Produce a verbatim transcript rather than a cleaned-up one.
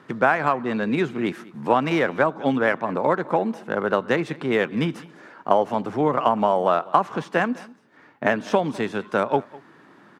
bijhouden in de nieuwsbrief wanneer welk onderwerp aan de orde komt. We hebben dat deze keer niet al van tevoren allemaal uh, afgestemd. En soms is het uh, ook